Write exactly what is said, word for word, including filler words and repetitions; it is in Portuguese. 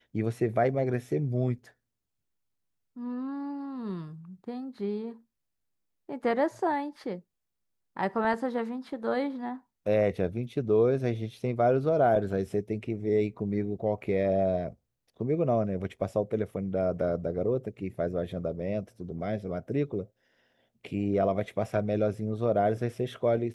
E você vai emagrecer muito. Hum, entendi. Interessante. Aí começa dia vinte e dois, né? É, dia vinte e dois a gente tem vários horários. Aí você tem que ver aí comigo qual que é. Comigo não, né? Eu vou te passar o telefone da, da, da garota que faz o agendamento e tudo mais, a matrícula, que ela vai te passar melhorzinho os horários, aí você escolhe